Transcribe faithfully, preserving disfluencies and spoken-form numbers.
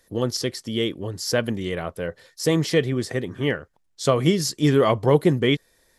one sixty-eight, one seventy-eight out there. Same shit he was hitting here. So he's either a broken base